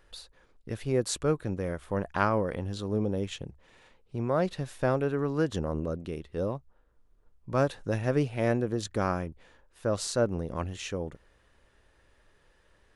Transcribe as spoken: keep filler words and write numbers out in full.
If he had spoken there for an hour in his illumination, he might have founded a religion on Ludgate Hill. But the heavy hand of his guide fell suddenly on his shoulder.